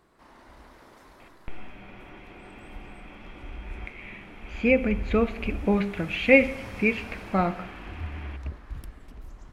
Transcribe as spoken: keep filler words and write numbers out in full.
Себойцовский остров шесть, Фирштфак.